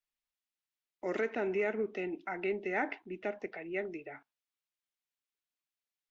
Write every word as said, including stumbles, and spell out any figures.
Horretan diharduten agenteak bitartekariak dira.